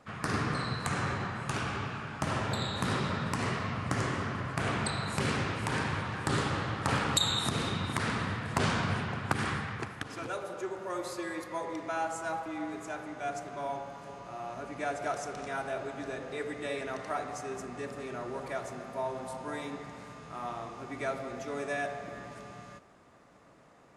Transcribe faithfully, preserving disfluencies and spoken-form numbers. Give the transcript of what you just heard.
So that was a Dribble Pro series brought to you by Southview and Southview Basketball. I uh, hope you guys got something out of that. We do that every day in our practices and definitely in our workouts in the fall and spring. Uh, hope you guys will enjoy that.